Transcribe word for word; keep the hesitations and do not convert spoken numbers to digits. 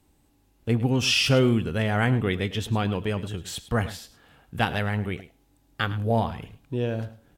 They will show that they are angry. They just might not be able to express that they're angry and why. Yeah.